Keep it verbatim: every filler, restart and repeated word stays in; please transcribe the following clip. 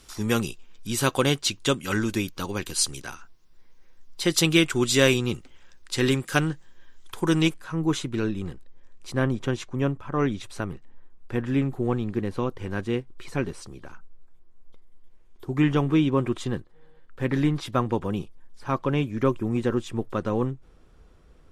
유명히 이 사건에 직접 연루돼 있다고 밝혔습니다. 체첸계의 조지아인인 젤림칸 토르닉 항고시빌리는 지난 이천십구년 팔월 이십삼일 베를린 공원 인근에서 대낮에 피살됐습니다. 독일 정부의 이번 조치는 베를린 지방법원이 사건의 유력 용의자로 지목받아온